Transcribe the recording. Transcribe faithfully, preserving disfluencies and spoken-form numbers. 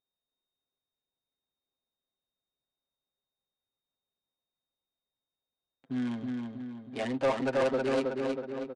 امم يعني انت واخد بالك الفترة دي